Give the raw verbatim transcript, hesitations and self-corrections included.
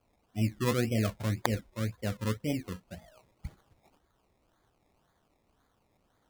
Interior de los conciertos fue cent percent.